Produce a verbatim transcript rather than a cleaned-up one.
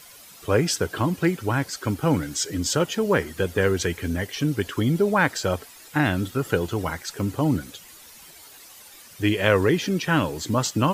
Place the complete wax components in such a way that there is a connection between the wax-up and the filter wax component. The aeration channels must not